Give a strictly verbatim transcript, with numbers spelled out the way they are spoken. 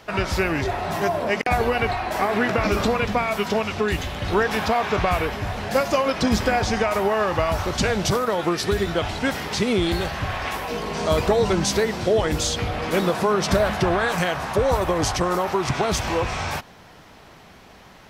In this series, they got to win it. Our rebound is twenty-five to twenty-three. Reggie talked about it. That's the only two stats you got to worry about. The ten turnovers leading to fifteen uh, Golden State points in the first half. Durant had four of those turnovers. Westbrook